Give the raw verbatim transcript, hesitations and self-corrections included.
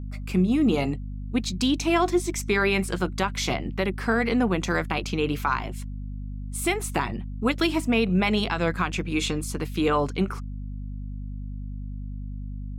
Communion, which detailed his experience of abduction that occurred in the winter of nineteen eighty-five. Since then, Whitley has made many other contributions to the field, including